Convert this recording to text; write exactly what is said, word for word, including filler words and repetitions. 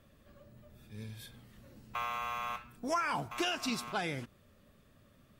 Fizz. Wow, Gertie's playing!